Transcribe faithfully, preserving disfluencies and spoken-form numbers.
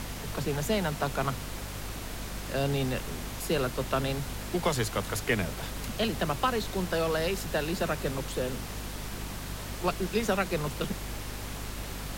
jotka siinä seinän takana, niin siellä tota niin... Kuka siis katkaisi keneltä? Eli tämä pariskunta, jolle ei sitä lisärakennukseen, lisärakennusta